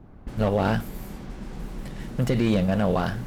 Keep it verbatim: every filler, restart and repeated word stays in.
เหรอวะมันจะดีอย่างนั้นเหรอวะ